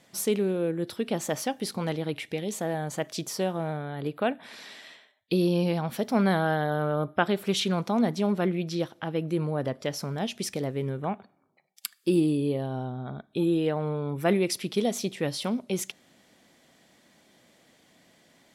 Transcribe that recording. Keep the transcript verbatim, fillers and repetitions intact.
C'est le, le truc à sa sœur, puisqu'on allait récupérer sa, sa petite sœur euh, à l'école. Et en fait, on n'a pas réfléchi longtemps, on a dit on va lui dire avec des mots adaptés à son âge, puisqu'elle avait neuf ans. Et, euh, et on va lui expliquer la situation. Et ce